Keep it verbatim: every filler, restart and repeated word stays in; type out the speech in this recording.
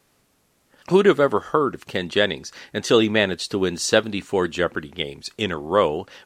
Who'd have ever heard of Ken Jennings until he managed to win seventy-four Jeopardy games in a row